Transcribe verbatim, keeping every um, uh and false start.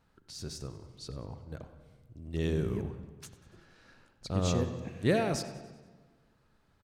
system. So no, no. It's good um, shit. Yeah.